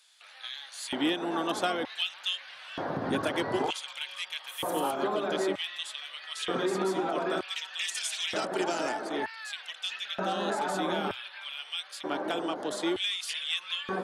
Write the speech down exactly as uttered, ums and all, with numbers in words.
Si bien uno no sabe cuánto y hasta qué punto se practica este tipo de acontecimientos o de evacuaciones, es importante que esta seguridad privada. Sí, es importante que todo se siga con la máxima calma posible y siguiendo